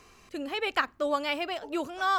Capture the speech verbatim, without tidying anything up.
ถึงให้ไปกักตัวไงให้ไปอยู่ข้างนอก